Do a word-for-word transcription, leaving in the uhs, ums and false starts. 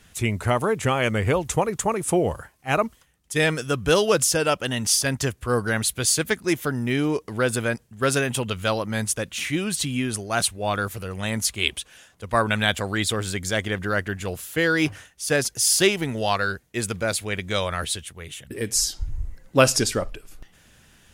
Team coverage, Eye on the Hill twenty twenty-four. Adam? Tim, the bill would set up an incentive program specifically for new resident, residential developments that choose to use less water for their landscapes. Department of Natural Resources Executive Director Joel Ferry says saving water is the best way to go in our situation. It's less disruptive.